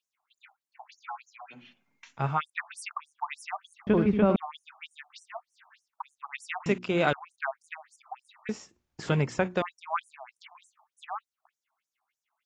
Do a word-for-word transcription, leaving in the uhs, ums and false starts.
Ajá. Yo he visto que a veces son exactamente